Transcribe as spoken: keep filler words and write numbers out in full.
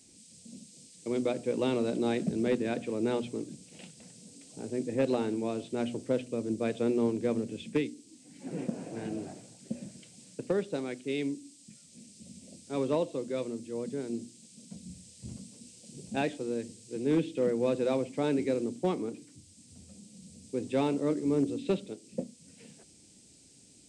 I went back to Atlanta that night and made the actual announcement. I think the headline was, National Press Club invites unknown governor to speak. And the first time I came, I was also governor of Georgia, and actually the, the news story was that I was trying to get an appointment with John Ehrlichman's assistant.